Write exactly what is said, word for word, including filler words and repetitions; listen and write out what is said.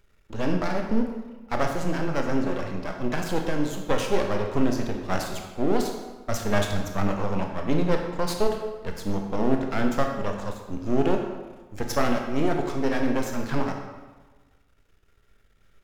Brennweiten, aber es ist ein anderer Sensor dahinter. Und das wird dann super schwer, weil der Kunde sieht den Preis des Pros, was vielleicht dann zweihundert Euro noch mal weniger kostet, jetzt nur Bold einfach oder kosten würde. Und für zweihundert mehr bekommen wir dann einen besseren Kamera.